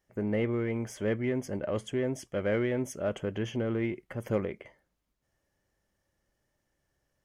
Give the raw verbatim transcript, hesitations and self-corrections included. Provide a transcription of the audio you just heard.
The neighboring Swabians and Austrians, Bavarians are traditionally Catholic.